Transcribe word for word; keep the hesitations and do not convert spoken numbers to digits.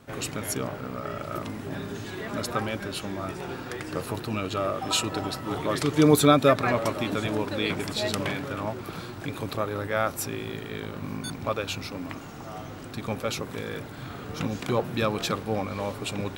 Sospensione, onestamente insomma per fortuna ho già vissute queste due cose. È stato più emozionante la prima partita di World League decisamente, no? Incontrare i ragazzi, ma adesso insomma ti confesso che sono più abbiavo cervone, no? Faccio molti